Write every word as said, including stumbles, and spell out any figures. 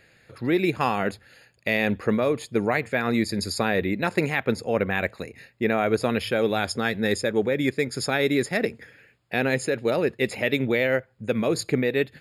really hard and promote the right values in society, nothing happens automatically. You know, I was on a show last night and they said, well, where do you think society is heading? And I said, well, it, it's heading where the most committed